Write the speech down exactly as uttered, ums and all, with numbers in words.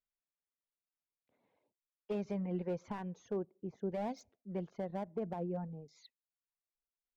És en el vessant sud i sud-est del Serrat de Baiones.